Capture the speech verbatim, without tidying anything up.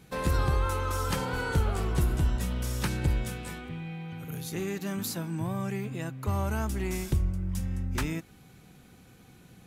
Розійдемся в морі, як кораблі.